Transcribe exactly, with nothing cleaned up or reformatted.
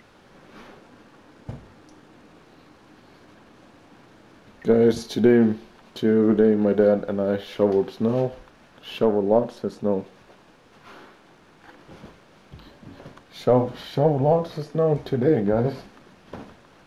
Guys, today, today my dad and I shoveled snow. Shoveled lots of snow. Shovel, shovel lots of snow today, guys.